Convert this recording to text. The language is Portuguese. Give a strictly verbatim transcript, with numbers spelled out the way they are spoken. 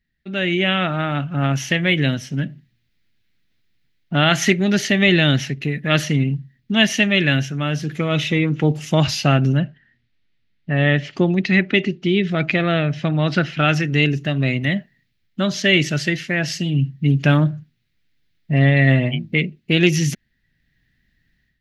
Daí a, a, a semelhança, né? A segunda semelhança, que assim, não é semelhança, mas o que eu achei um pouco forçado, né? É, ficou muito repetitivo aquela famosa frase dele também, né? Não sei, só sei que foi assim. Então, é, e- eles